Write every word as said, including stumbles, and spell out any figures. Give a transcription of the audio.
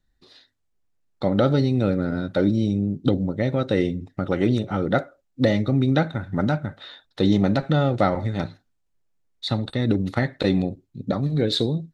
Còn đối với những người mà tự nhiên đùng một cái có tiền, hoặc là kiểu như ở đất đang có miếng đất à, mảnh đất à, tự nhiên mảnh đất nó vào quy hoạch, xong cái đùng phát tiền một đống rơi xuống,